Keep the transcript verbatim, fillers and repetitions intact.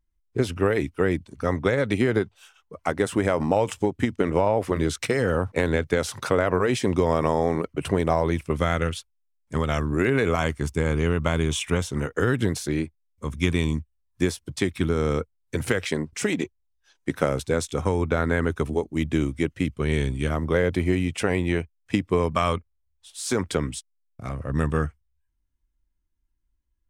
It's great, great. I'm glad to hear that. I guess we have multiple people involved in this care and that there's some collaboration going on between all these providers. And what I really like is that everybody is stressing the urgency of getting this particular infection treated, because that's the whole dynamic of what we do, get people in. Yeah, I'm glad to hear you train your people about symptoms. I remember